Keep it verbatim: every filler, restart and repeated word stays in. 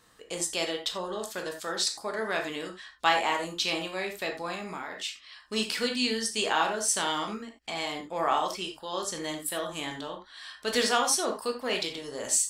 is get a total for the first quarter revenue by adding January, February, and March. We could use the auto sum and or alt equals and then fill handle, but there's also a quick way to do this.